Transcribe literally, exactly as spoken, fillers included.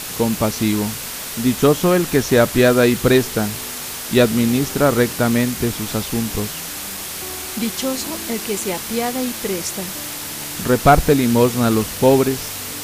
compasivo. Dichoso el que se apiada y presta, y administra rectamente sus asuntos. Dichoso el que se apiada y presta. Reparte limosna a los pobres,